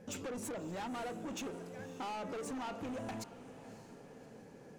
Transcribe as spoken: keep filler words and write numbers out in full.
कुछ परिश्रम या हमारा कुछ परिश्रम आपके लिए